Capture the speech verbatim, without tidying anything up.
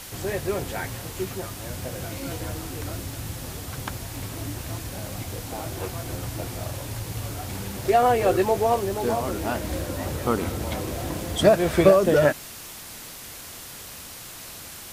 What are you doing, Jack? Ja, ja, det må gå an, det må gå an. Hør du? Så du fyller etter.